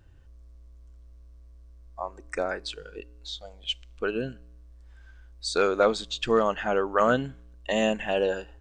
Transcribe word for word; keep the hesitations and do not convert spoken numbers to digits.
on the guides, right? So I can just put it in. So that was a tutorial on how to run and how to